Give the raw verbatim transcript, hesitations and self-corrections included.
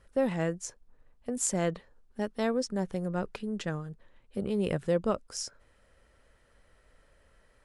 their heads and said that there was nothing about King John in any of their books.